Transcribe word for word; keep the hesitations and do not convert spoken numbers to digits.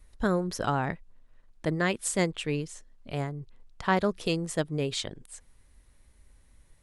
poems are The Night Sentries and Tidal Kings of Nations.